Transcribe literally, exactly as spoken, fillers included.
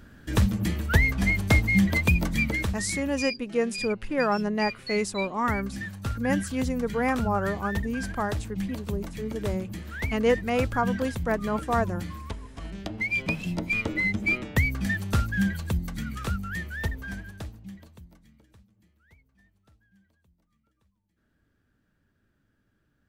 As soon as it begins to appear on the neck, face, or arms, commence using the bran water on these parts repeatedly through the day, and it may probably spread no farther.